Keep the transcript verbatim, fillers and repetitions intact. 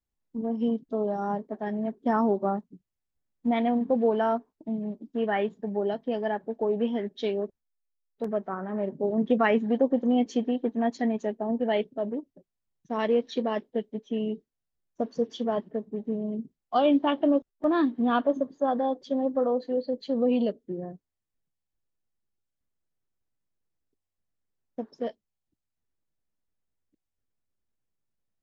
वही तो यार, पता नहीं अब क्या होगा। मैंने उनको बोला, उनकी वाइफ को बोला कि अगर आपको कोई भी हेल्प चाहिए हो तो बताना मेरे को। उनकी वाइफ भी तो कितनी अच्छी थी, कितना अच्छा नेचर था उनकी वाइफ का भी। सारी अच्छी बात करती थी, सबसे अच्छी बात करती थी। और इनफैक्ट मेरे को ना यहाँ पे सबसे ज्यादा अच्छी, मेरे पड़ोसियों से अच्छी वही लगती है सबसे।